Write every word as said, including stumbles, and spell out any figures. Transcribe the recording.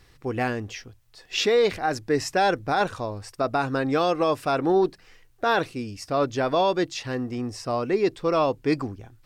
بلند شد. شیخ از بستر برخاست و بهمنیار را فرمود برخیز تا جواب چندین ساله تو را بگویم.